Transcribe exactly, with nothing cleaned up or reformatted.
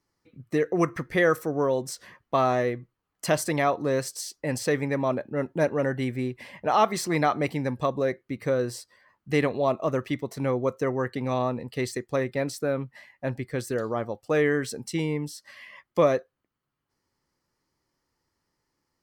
they would prepare for Worlds by testing out lists and saving them on Netrunner D V, and obviously not making them public because they don't want other people to know what they're working on in case they play against them, and because they're rival players and teams. But